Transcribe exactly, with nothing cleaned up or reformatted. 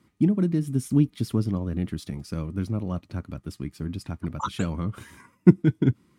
You know what it is? This week just wasn't all that interesting, so there's not a lot to talk about this week, so we're just talking about the show, huh?